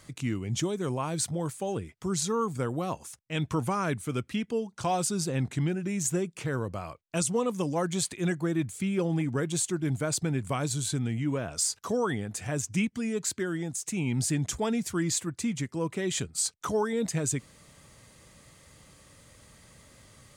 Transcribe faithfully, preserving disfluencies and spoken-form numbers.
you enjoy their lives more fully, preserve their wealth, and provide for the people, causes, and communities they care about. As one of the largest integrated fee-only registered investment advisors in the U S, Corient has deeply experienced teams in twenty-three strategic locations. Corient has